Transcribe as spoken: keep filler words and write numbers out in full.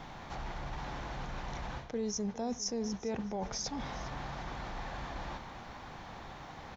презентация сбербокса